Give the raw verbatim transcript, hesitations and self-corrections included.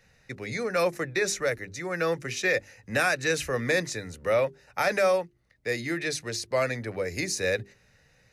People, you are known for diss records. You are known for shit, not just for mentions, bro. I know that you're just responding to what he said.